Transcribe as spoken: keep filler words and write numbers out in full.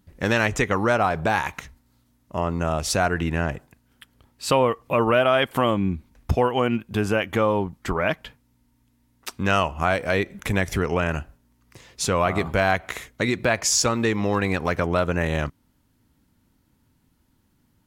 And then I take a red eye back on uh, Saturday night. So a, a red eye from Portland, does that go direct? No, I, I connect through Atlanta. So wow. I get back I get back Sunday morning at like eleven a.m.